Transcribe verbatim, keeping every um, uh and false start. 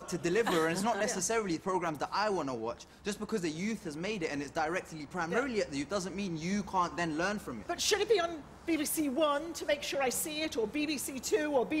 to deliver, and it's not necessarily the programs that I want to watch. Just because the youth has made it and it's directly primarily yeah. at the youth doesn't mean you can't then learn from it. But should it be on B B C One to make sure I see it, or B B C Two, or B B C